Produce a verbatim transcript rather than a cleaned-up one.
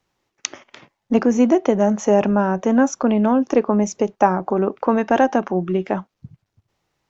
Le cosiddette danze armate nascono inoltre come spettacolo, come parata pubblica.